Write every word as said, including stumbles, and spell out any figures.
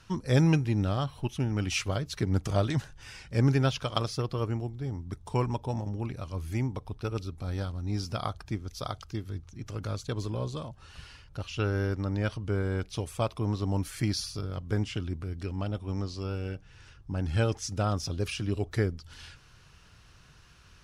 אין מדינה, חוץ מנדמה לי שוויץ, כי הם ניטרלים, אין מדינה שקראה לסרט ערבים רוקדים. בכל מקום אמרו לי, ערבים בכותרת זה בעיה, ואני הזדעקתי וצעקתי והתרגזתי, אבל זה לא עזר. כך שנניח בצרפת קוראים לזה מונפיס, הבן שלי, בגרמניה קוראים לזה מיין הרץ דאנס, הלב שלי רוקד.